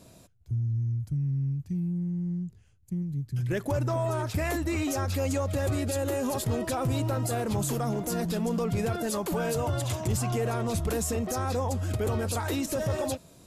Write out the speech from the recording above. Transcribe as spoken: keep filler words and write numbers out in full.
Recuerdo aquel día que yo te vi de lejos, nunca vi tanta hermosura junto a este mundo, olvidarte no puedo. Ni siquiera nos presentaron, pero me atraíste, fue como...